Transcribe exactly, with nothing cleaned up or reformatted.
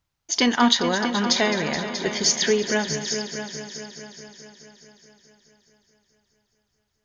Based in Ottawa, Ontario, with his three brothers.